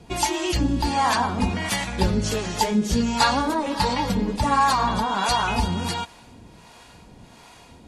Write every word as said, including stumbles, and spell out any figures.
情调，用钱真情爱不到。